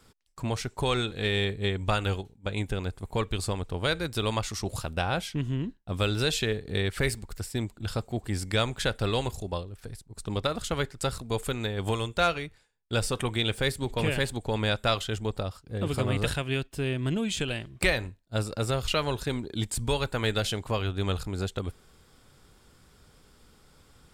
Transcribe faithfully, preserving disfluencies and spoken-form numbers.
כמו שכל באנר באינטרנט וכל פרסומת עובדת, זה לא משהו שהוא חדש, אבל זה שפייסבוק תשים לך קוקיז גם כשאתה לא מחובר לפייסבוק. זאת אומרת, עד עכשיו היית צריך באופן וולונטרי לעשות לוגין לפייסבוק, או מפייסבוק, או מאתר שיש בו אותך. אבל גם היית חייב להיות מנוי שלהם. כן, אז עכשיו הולכים לצבור את המידע שהם כבר יודעים עליך מזה שאתה...